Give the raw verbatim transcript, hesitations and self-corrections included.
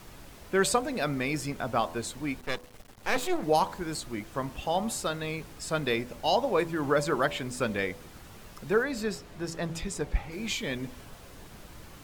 There's something amazing about this week that as you walk through this week from Palm Sunday, Sunday all the way through Resurrection Sunday, there is this, this anticipation